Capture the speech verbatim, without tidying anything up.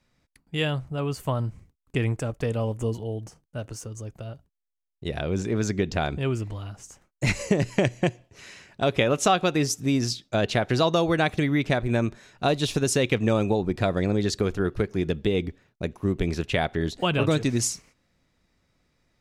Yeah, that was fun getting to update all of those old episodes like that. Yeah, it was it was a good time. It was a blast. Okay, let's talk about these these uh, chapters. Although we're not going to be recapping them, uh, just for the sake of knowing what we'll be covering. Let me just go through quickly the big like groupings of chapters. Why don't we're going you? through this.